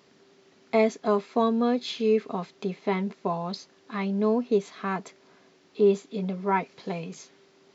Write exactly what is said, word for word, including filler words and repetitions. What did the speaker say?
as a former chief of defence force I know his heart is in the right place